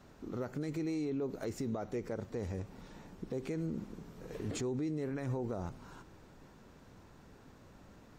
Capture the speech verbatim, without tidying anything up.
रखने के लिए ये लोग ऐसी बातें करते हैं, लेकिन जो भी निर्णय होगा